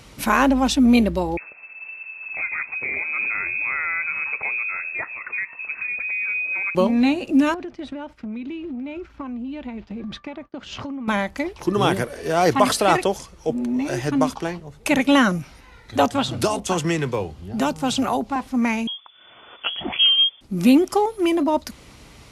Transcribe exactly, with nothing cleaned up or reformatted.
Vader was een minderboom. Nee, nou dat is wel familie. Nee, van hier uit Heemskerk, toch Schoenemaker. Schoenemaker, ja, Bachstraat kerk... toch? Op nee, het Bachplein? Of? Kerklaan. Dat was, dat was Minnebo. Ja. Dat was een opa van mij. Winkel, Minnebo op de